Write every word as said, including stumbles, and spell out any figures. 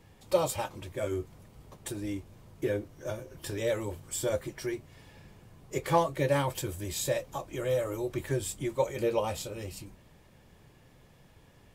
does happen to go to the you know uh, to the aerial circuitry, it can't get out of the set up your aerial because you've got your little isolating